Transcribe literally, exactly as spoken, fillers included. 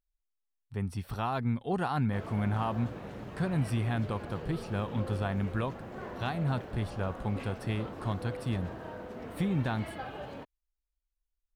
Wenn Sie Fragen oder Anmerkungen haben, können Sie Herrn Doktor Pichler unter seinem Blog reinhard pichler punkt a t kontaktieren. Vielen Dank.